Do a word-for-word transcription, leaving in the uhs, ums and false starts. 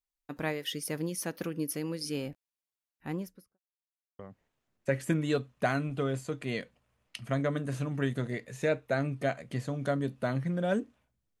направившейся вниз сотрудницей музея. Они спускались. Se ha extendido tanto eso que, francamente, hacer un proyecto que sea tan ca- que sea un cambio tan general